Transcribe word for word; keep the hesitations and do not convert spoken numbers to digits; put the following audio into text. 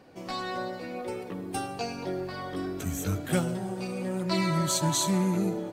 Τι θα κάνεις εσύ